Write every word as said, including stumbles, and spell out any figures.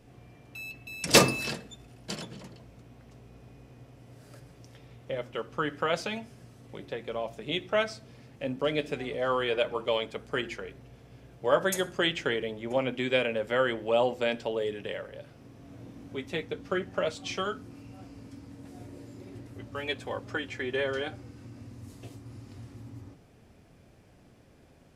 After pre-pressing, we take it off the heat press and bring it to the area that we're going to pre-treat. Wherever you're pre-treating, you want to do that in a very well-ventilated area. We take the pre-pressed shirt, we bring it to our pre-treat area,